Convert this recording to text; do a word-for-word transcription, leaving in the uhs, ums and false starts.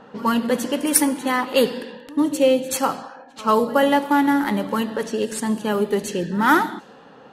Point પછી કેટલી સંખ્યા? એક. શું છે? છ. છ ઉપર લખવાના અને પોઈન્ટ પછી એક સંખ્યા હોય તો છેદમાં